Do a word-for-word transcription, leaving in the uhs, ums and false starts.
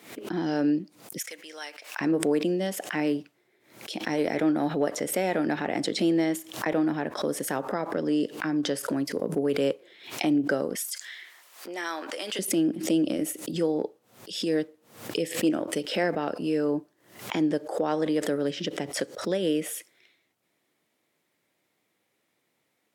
Um, this could be like, I'm avoiding this. I can't, I, I don't know what to say. I don't know how to entertain this. I don't know how to close this out properly. I'm just going to avoid it and ghost. Now, the interesting thing is you'll hear if, you know, they care about you and the quality of the relationship that took place,